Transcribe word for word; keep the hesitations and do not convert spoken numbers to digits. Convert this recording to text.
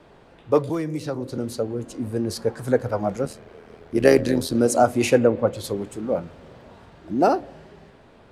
በጎ የሚሰሩትንም ሰዎች ኢቭን እስከ ክፍለ ከተማ ድረስ የዳይ ድሪምስ መጽሐፍ የሸለምኳቸው ሰዎች ሁሉ አሉ እና